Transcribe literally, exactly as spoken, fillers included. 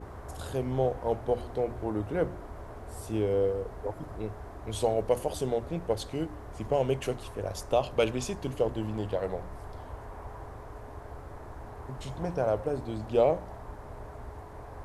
extrêmement important pour le club. C'est, euh, en fait, on, on s'en rend pas forcément compte parce que c'est pas un mec, tu vois, qui fait la star. Bah, je vais essayer de te le faire deviner carrément. Faut que tu te mettes à la place de ce gars.